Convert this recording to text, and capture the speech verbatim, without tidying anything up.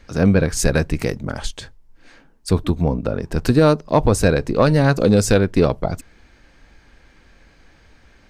Az emberek szeretik egymást. Szoktuk mondani. Tehát, hogy az apa szereti anyát, anya szereti apát.